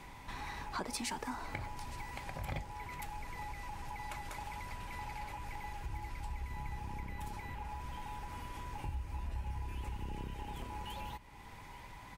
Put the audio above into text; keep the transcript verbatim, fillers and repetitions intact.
好的，请稍等。